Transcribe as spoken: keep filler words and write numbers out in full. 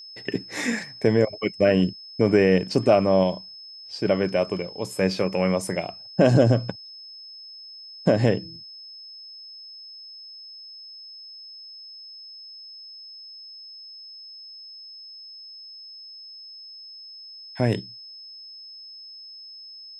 店名は覚えてないので、ちょっとあの、調べて後でお伝えしようと思いますが。はい。はい。